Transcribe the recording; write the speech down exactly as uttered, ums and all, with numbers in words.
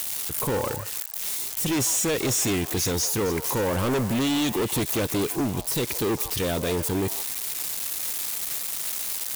Karl. Trisse är cirkusens trollkarl. Han är blyg och tycker att det är otäckt att uppträda inför mycket